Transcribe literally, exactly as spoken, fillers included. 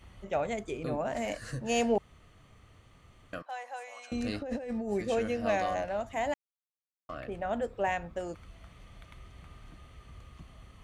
chỗ nhà chị ừ. nữa, nghe mùi hơi hơi hơi, hơi mùi thôi nhưng mà nó khá là thì nó được làm từ